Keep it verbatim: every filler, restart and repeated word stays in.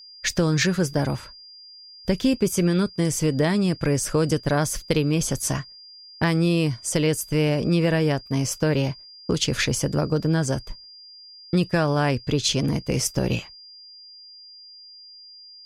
что он жив и здоров. Такие пятиминутные свидания происходят раз в три месяца. Они — следствие невероятной истории, случившейся два года назад. Николай — причина этой истории.